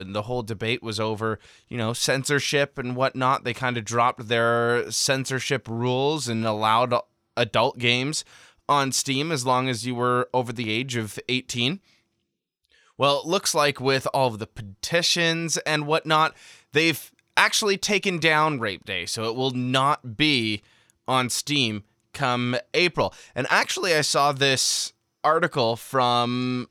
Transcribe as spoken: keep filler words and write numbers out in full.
the whole debate was over, you know, censorship and whatnot. They kind of dropped their censorship rules and allowed adult games on Steam as long as you were over the age of eighteen. Well, it looks like with all of the petitions and whatnot, they've actually taken down Rape Day, so it will not be on Steam come April. And actually, I saw this article from